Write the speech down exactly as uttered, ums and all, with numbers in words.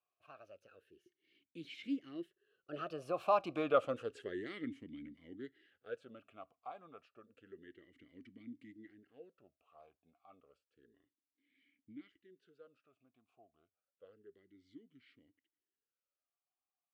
Fahrersätze aufwies. Ich schrie auf und hatte sofort die Bilder von vor zwei Jahren vor meinem Auge, als wir mit knapp hundert Stundenkilometer auf der Autobahn gegen ein Auto prallten. Anderes Thema. Nach dem Zusammenstoß mit dem Vogel waren wir beide so geschockt,